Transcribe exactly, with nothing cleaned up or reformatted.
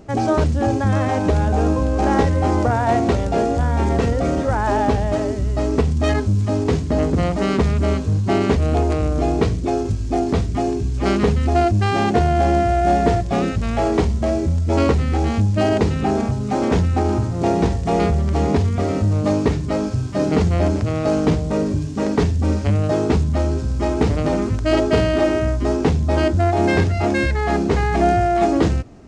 Dance on tonight while the moonlight is bright when the time is right.